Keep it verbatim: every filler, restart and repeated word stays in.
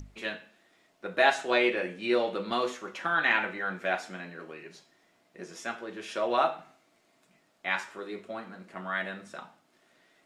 the best way to yield the most return out of your investment in your leads is to simply just show up, ask for the appointment, and come right in and sell.